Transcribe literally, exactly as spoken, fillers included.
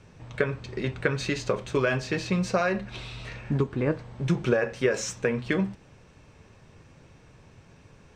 Con it consists of two lenses inside. Doublet. Doublet, yes, thank you.